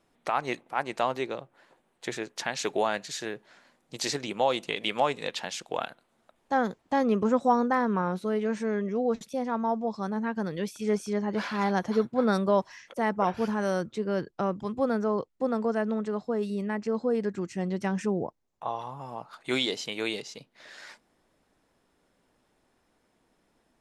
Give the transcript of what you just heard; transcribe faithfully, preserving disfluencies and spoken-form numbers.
打你把你当这个就是铲屎官，只是你只是礼貌一点，礼貌一点的铲屎官。但但你不是荒诞吗？所以就是如果线上猫薄荷，那它可能就吸着吸着它就嗨了，它就不能够再保护它的这个呃不不能够不能够再弄这个会议，那这个会议的主持人就将是我。啊，有野心，有野心。